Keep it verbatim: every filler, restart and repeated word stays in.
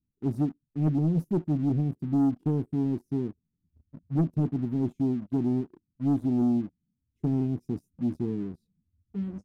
is it agnostic, or do you have to be careful as to what type of device you're getting using in trying to access these areas? Yeah,